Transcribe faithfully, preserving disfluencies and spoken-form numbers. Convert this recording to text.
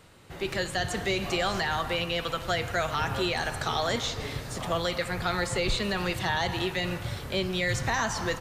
Because that's a big deal now, being able to play pro hockey out of college. It's a totally different conversation than we've had even in years past with